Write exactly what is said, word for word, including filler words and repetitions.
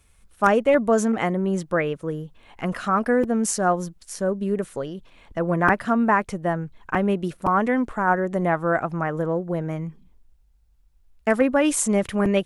fight their bosom enemies bravely, and conquer themselves so beautifully that when I come back to them, I may be fonder and prouder than ever of my little women." Everybody sniffed when they